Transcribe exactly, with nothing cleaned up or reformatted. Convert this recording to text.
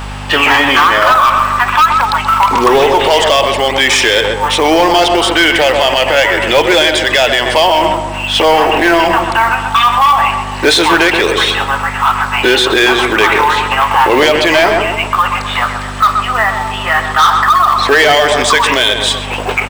Give me an email. The local post office won't do shit. So what am I supposed to do to try to find my package? Nobody will answer the goddamn phone. So, you know, this is ridiculous. This is ridiculous. What are we up to now? Three hours and six minutes.